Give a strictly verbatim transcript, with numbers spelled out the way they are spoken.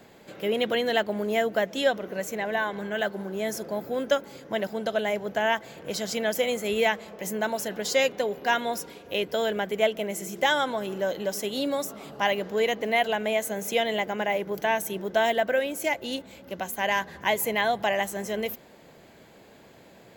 que viene poniendo la comunidad educativa, porque recién hablábamos, ¿no?, la comunidad en su conjunto. Bueno, junto con la diputada eh, Georgina Orsini, enseguida presentamos el proyecto, buscamos eh, todo el material que necesitábamos y lo, lo seguimos para que pudiera tener la media sanción en la Cámara de Diputadas y Diputados de la provincia y que pasara al Senado para la sanción definitiva.